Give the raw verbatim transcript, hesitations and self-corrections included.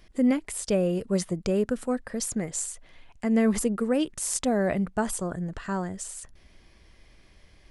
The next day was the day before Christmas, and there was a great stir and bustle in the palace.